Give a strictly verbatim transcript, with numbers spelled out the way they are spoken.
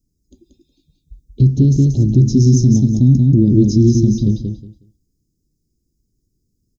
Était-ce à Bethisy-Saint-Martin ou à Bethisy-Saint-Pierre?